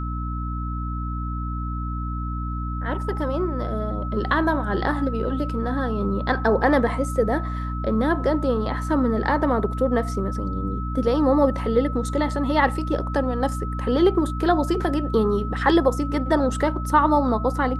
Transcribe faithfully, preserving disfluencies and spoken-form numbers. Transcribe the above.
عارفة كمان آه، القعدة مع الأهل بيقولك إنها يعني أنا أو أنا بحس ده، إنها بجد يعني أحسن من القعدة مع دكتور نفسي مثلا. يعني تلاقي ماما بتحللك مشكلة عشان هي عارفاكي أكتر من نفسك، تحللك مشكلة بسيطة جدا يعني بحل بسيط جدا، ومشكلة كانت صعبة ومنغصة عليكي